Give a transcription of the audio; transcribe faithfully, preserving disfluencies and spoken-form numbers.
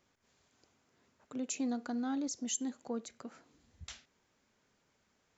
включи на канале смешных котиков